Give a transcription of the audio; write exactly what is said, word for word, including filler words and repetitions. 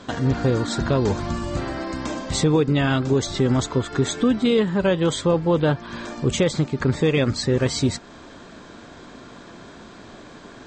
Михаил Соколов. Сегодня гости московской студии «Радио Свобода», участники конференции «Российская